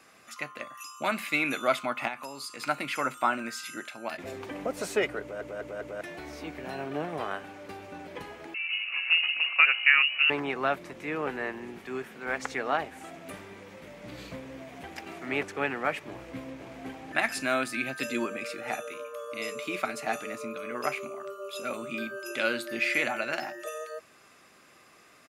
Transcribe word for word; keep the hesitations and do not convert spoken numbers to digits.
Let's get there. One theme that Rushmore tackles is nothing short of finding the secret to life. What's the secret, bad, bad, bad, bad? Secret? I don't know. Uh, thing you love to do and then do it for the rest of your life. For me, it's going to Rushmore. Max knows that you have to do what makes you happy, and he finds happiness in going to Rushmore, so he does the shit out of that.